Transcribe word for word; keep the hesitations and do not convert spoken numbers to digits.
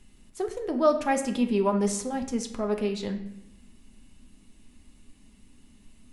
Something the world tries to give you on the slightest provocation.